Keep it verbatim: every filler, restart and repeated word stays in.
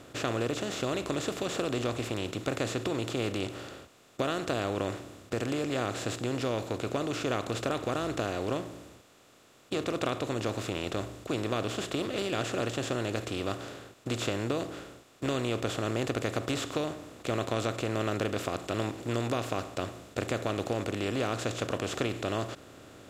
lasciamo le recensioni come se fossero dei giochi finiti, perché se tu mi chiedi quaranta euro per l'early access di un gioco che quando uscirà costerà quaranta euro, io te lo tratto come gioco finito. Quindi vado su Steam e gli lascio la recensione negativa, dicendo, non io personalmente, perché capisco che è una cosa che non andrebbe fatta, non, non va fatta, perché quando compri l'early access c'è proprio scritto, no?